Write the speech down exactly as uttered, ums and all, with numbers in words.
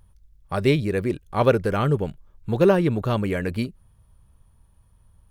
அதே இரவில் அவரது இராணுவம் முகலாய முகாமை அணுகி.